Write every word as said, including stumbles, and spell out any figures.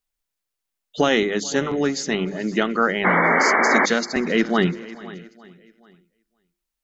Play is generally seen in younger animals, suggesting a link.